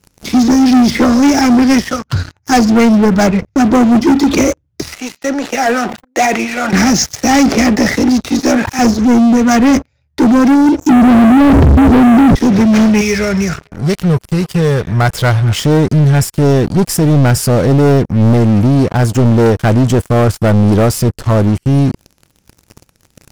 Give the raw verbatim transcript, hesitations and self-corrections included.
چیزای ریشه های عمیقش رو از بین ببره و با وجودی که سیستمی که الان در ایران هست سعی کرده خیلی چیزا رو از بین ببره، دوباره اون ایرانی شده میون ایرانی ها. یک نکته‌ای که مطرح میشه این هست که یک سری مسائل ملی از جمله خلیج فارس و میراث تاریخی